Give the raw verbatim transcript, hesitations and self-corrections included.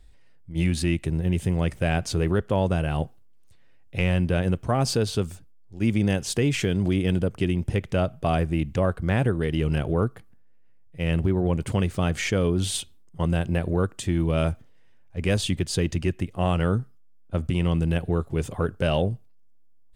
music and anything like that. So they ripped all that out. And uh, in the process of leaving that station, we ended up getting picked up by the Dark Matter Radio Network. And we were one of twenty-five shows on that network to, uh, I guess you could say, to get the honor of being on the network with Art Bell.